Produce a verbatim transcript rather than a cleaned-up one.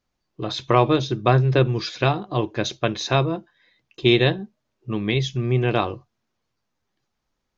Les proves van demostrar el que es pensava que era només mineral.